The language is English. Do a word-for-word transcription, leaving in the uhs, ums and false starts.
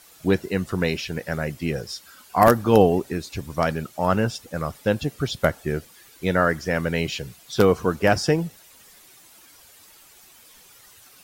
with information and ideas. Our goal is to provide an honest and authentic perspective in our examination. So if we're guessing,